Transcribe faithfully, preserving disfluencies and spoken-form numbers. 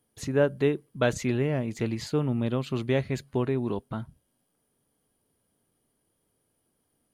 En la Universidad de Basilea y realizó numerosos viajes por Europa.